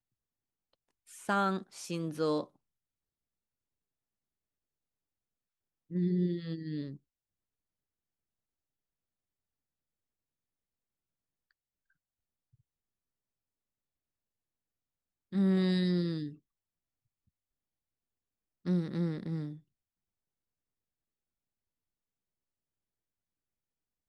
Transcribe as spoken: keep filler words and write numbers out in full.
さん、心臓。うーん。うーん。うんうんうん。